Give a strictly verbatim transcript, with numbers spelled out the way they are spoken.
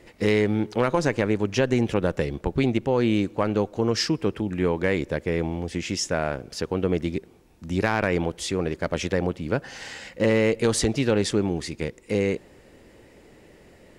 Ehm, una cosa che avevo già dentro da tempo, quindi poi quando ho conosciuto Tullio Gaeta, che è un musicista secondo me di, di rara emozione, di capacità emotiva, eh, e ho sentito le sue musiche, e